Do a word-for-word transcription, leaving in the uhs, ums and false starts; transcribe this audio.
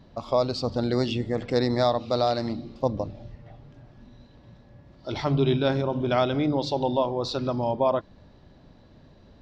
خالصة لوجهك الكريم يا رب العالمين. تفضل. الحمد لله رب العالمين، وصلى الله وسلم وبارك